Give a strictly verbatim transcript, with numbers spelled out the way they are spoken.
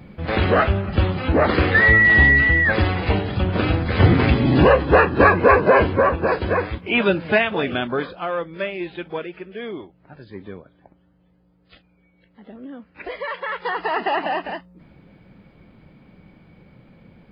Even family members are amazed at what he can do. How does he do it? I don't know.